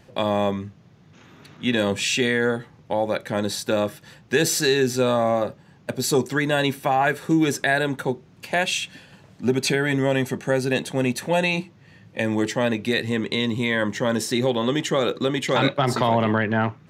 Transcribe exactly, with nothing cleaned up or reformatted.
um, you know, share, all that kind of stuff. This is uh, episode three ninety-five. Who is Adam Kokesh? Libertarian running for president twenty twenty. And we're trying to get him in here. I'm trying to see. Hold on. Let me try to. Let me try. I'm, to I'm calling him right now.